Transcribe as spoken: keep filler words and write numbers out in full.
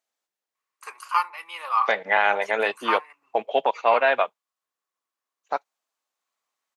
ถึงขั้นไอ้นี่เลยเหรอแต่งงานอะไรงั้นเลยที่แบบผมคบกับเขาได้แบบสัก